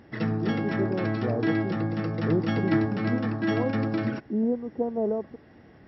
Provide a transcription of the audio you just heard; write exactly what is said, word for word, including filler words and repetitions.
E no que é melhor